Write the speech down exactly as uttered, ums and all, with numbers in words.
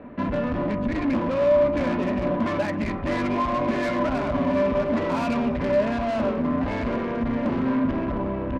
You treat me so dirty, like you didn't want me around. I don't care.